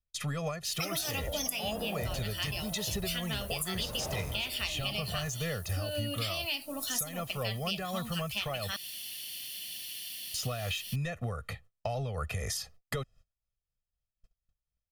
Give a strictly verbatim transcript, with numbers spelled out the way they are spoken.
real-life store stage, all the way to the did we just hit a million orders stage. Shopify's there to help you grow. Sign up for a one dollar per month trial slash network, all lowercase.